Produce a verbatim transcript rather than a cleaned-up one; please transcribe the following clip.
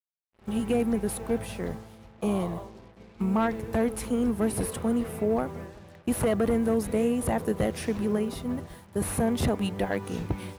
He gave me the scripture in Mark thirteen, verses twenty-four. He said, but in those days after that tribulation, the sun shall be darkened,